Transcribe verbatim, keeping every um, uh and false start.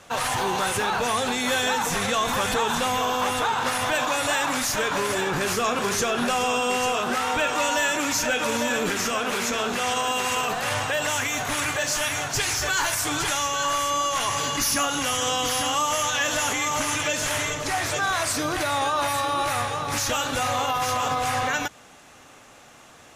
اومده بانی ضیافت الله، به گل روش بگو هزار ماشاءالله، به گل روش بگو هزار ماشاءالله. الهی کور بشه چشم حسودا انشالله، الهی کور بشه چشم حسودا انشالله.